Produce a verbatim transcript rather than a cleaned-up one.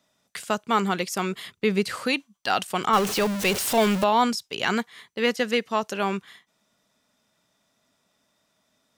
för att man har liksom blivit skyddad från allt jobbigt från barnsben. Det vet jag vi pratade om